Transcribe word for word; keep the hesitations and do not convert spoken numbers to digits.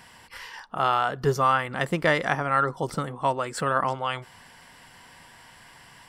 uh, design. I think I, I have an article called something called like Sword Art Online